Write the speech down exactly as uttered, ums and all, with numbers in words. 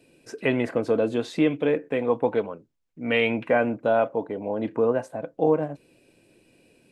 En mis consolas yo siempre tengo Pokémon. Me encanta Pokémon y puedo gastar horas